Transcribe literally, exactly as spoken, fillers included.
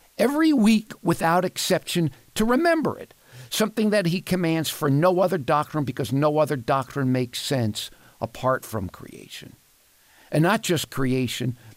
every week without exception to remember it, something that he commands for no other doctrine because no other doctrine makes sense apart from creation. And not just creation,